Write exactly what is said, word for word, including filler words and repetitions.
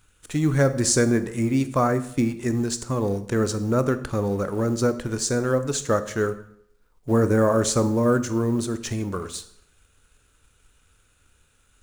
After you have descended eighty-five feet in this tunnel, there is another tunnel that runs up to the center of the structure where there are some large rooms or chambers.